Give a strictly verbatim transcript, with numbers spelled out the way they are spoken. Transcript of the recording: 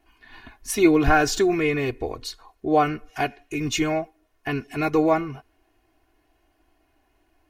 Seoul has two main airports, one at Incheon and another one